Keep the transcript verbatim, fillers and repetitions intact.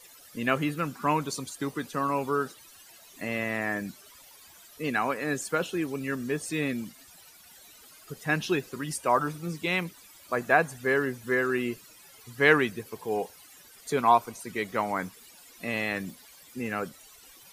You know, he's been prone to some stupid turnovers, and, you know, and especially when you're missing potentially three starters in this game, like, that's very, very, very difficult to an offense to get going. And, you know,